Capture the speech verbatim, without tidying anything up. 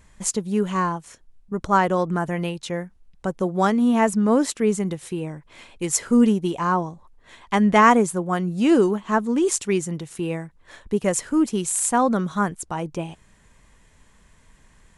best of you have," replied Old Mother Nature, "but the one he has most reason to fear is Hooty the Owl, and that is the one you have least reason to fear, because Hooty seldom hunts by day."